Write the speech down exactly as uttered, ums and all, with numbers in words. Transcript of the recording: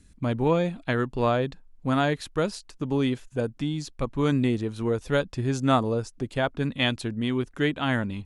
"My boy," I replied, when I expressed the belief that these Papuan natives were a threat to his Nautilus, the captain answered me with great irony.